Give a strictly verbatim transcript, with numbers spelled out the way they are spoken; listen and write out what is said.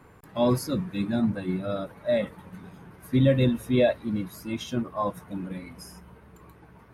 Also began the year at Philadelphia in a session of Congress.